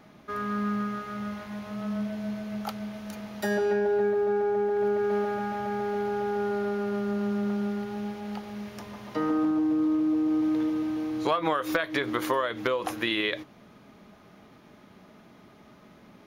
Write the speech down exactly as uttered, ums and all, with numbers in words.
It's a lot more effective before I built the